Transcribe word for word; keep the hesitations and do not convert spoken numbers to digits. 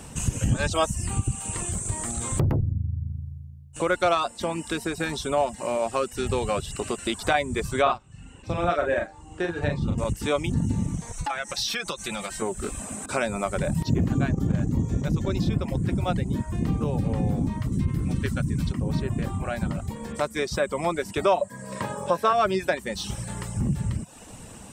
お願いします。これからチョンテセ選手のハウツー動画をちょっと撮っていきたいんですが、その中でテセ選手の強み、やっぱシュートっていうのがすごく彼の中で意識高いので、そこにシュート持っていくまでにどう持っていくかっていうのをちょっと教えてもらいながら撮影したいと思うんですけど、パサーは水谷選手。